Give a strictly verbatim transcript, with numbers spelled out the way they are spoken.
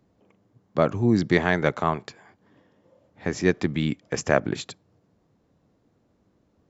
But who is behind the account has yet to be established.